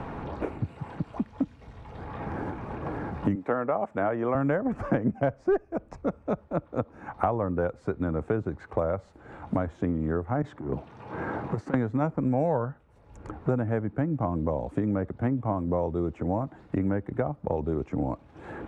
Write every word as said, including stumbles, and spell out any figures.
You can turn it off now. You learned everything. That's it. I learned that sitting in a physics class my senior year of high school. This thing is nothing more than a heavy ping pong ball. If you can make a ping pong ball do what you want, you can make a golf ball do what you want.